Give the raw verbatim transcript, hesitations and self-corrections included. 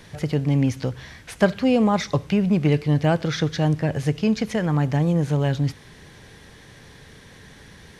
двадцять одне місто. Стартує марш о півдні біля кінотеатру Шевченка, закінчиться на Майдані Незалежності.